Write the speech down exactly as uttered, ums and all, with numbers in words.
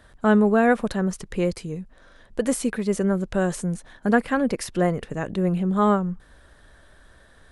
I am aware of what I must appear to you, but the secret is another person's, and I cannot explain it without doing him harm.